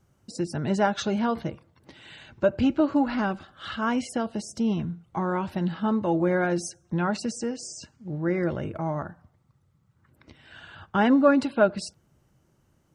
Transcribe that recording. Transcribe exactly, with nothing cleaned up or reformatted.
system is actually healthy. But people who have high self-esteem are often humble, whereas narcissists rarely are. I'm going to focus